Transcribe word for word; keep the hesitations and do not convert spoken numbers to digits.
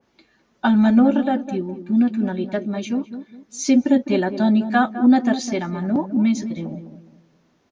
El menor relatiu d'una tonalitat major sempre té la tònica una tercera menor més greu.